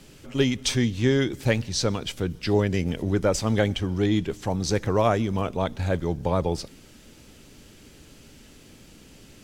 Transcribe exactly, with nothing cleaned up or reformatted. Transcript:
To you, thank you so much for joining with us. I'm going to read from Zechariah. You might like to have your Bibles